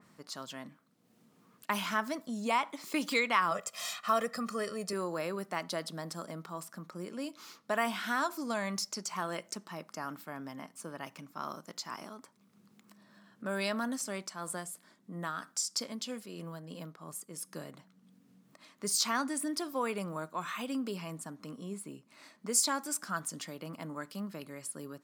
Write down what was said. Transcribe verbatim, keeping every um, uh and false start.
the children. I haven't yet figured out how to completely do away with that judgmental impulse completely, but I have learned to tell it to pipe down for a minute so that I can follow the child. Maria Montessori tells us not to intervene when the impulse is good. This child isn't avoiding work or hiding behind something easy. This child is concentrating and working vigorously with